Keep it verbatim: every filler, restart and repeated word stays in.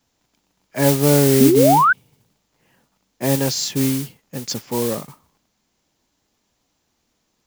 Eveready, Anna Sui and Sephora